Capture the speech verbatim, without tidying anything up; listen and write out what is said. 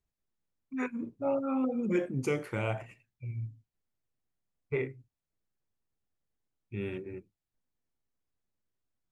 啊，你真可爱。嗯，嘿，嗯嗯